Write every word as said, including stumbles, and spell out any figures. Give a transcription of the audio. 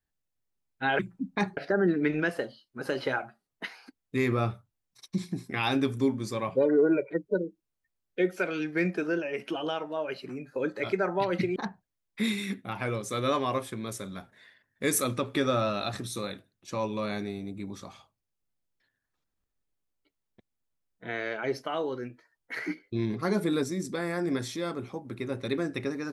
عرفتها من من مثل مثل شعبي. ايه بقى؟ عندي فضول ده بصراحة. بيقول لك اكسر اكسر البنت ضلع يطلع لها اربعة وعشرين، فقلت اكيد اربعة وعشرين. آه حلو، بس انا ما اعرفش المثل ده. اسأل طب كده. اخر سؤال ان شاء الله يعني نجيبه صح. آه عايز تعوض انت. مم، حاجة في اللذيذ بقى يعني، مشيها بالحب كده، تقريبا انت كده كده